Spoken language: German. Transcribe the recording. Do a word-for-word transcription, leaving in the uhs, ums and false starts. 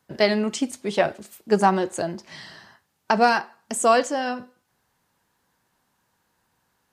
deine Notizbücher gesammelt sind. Aber es sollte